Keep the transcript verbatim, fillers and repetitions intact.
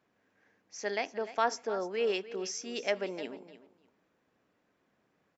select the fastest way to Sea Avenue.